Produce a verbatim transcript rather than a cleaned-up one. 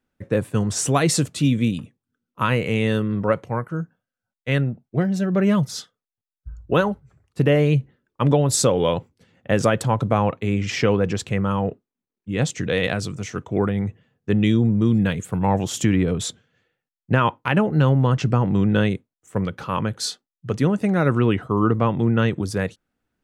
that film, Slice of T V. I am Brett Parker, and where is everybody else? Well, today I'm going solo as I talk about a show that just came out yesterday as of this recording, the new Moon Knight from Marvel Studios. Now, I don't know much about Moon Knight from the comics, but the only thing that I've really heard about Moon Knight was that